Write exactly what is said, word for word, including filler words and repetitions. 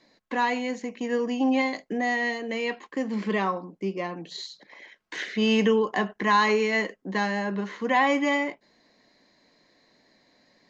praias aqui da linha na, na época de verão, digamos. Prefiro a praia da Baforeira